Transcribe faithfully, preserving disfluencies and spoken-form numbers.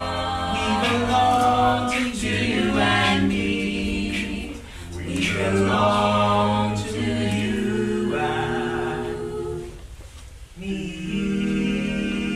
We belong to you and me. We belong to you and me.